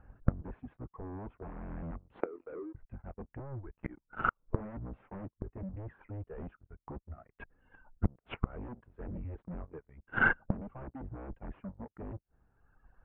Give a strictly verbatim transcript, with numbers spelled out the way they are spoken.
and this is the cause why I am so loath to have a go with you, for I must fight within these three days with a good knight, and as valiant as any is now living, and if I be hurt I shall not go.